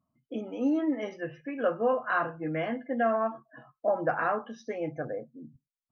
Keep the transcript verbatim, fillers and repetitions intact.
Ynienen is de file wol argument genôch om de auto stean te litten.